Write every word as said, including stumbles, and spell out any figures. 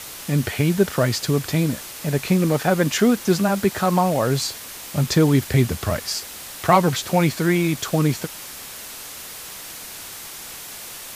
and paid the price to obtain it. In the kingdom of heaven, truth does not become ours until we've paid the price. Proverbs twenty-three twenty-three.